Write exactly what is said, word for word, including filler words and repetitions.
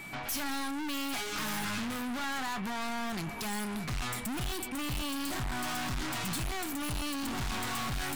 Tell me I know what I want again. Meet me, give me